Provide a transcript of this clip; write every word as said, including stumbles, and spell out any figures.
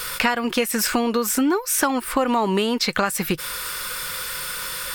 Claro que esses fundos não são formalmente classificados